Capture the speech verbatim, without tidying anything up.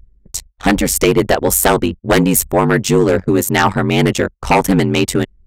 Hunter stated that will Selby, Wendy's former jeweler who is now her manager, called him in May to